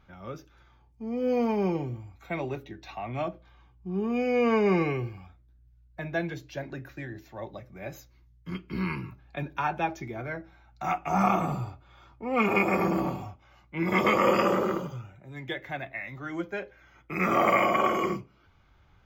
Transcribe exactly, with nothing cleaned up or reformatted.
Nose. Ooh. Kind of lift your tongue up. Ooh. And then just gently clear your throat like this. And add that together. Uh-uh. Uh, uh, and then get kind of angry with it. Uh,